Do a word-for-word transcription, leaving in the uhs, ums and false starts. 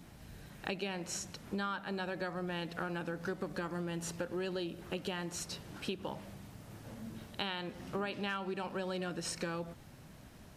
against not another government or another group of governments, but really against people. And right now, we don't really know the scope.